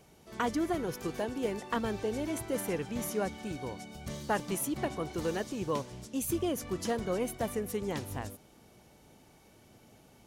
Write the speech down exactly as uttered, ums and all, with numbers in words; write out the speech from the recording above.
Ayúdanos tú también a mantener este servicio activo. Participa con tu donativo y sigue escuchando estas enseñanzas.